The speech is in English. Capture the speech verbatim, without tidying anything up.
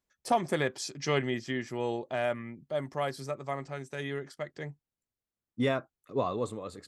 Tom Phillips joined me as usual. Um, Ben Price, was that the Valentine's Day you were expecting? Yeah, well, it wasn't what I was expecting.